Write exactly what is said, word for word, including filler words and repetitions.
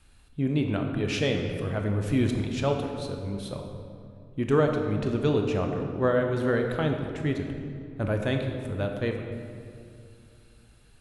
You need not be ashamed for having refused me shelter, said Muso. You directed me to the village yonder, where I was very kindly treated, and I thank you for that favor.